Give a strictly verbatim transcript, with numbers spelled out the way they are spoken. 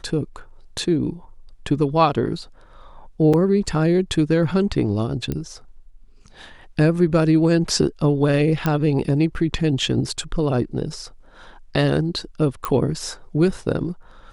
took, too, to the waters, or retired to their hunting lodges. Everybody went away having any pretensions to politeness, and, of course, with them,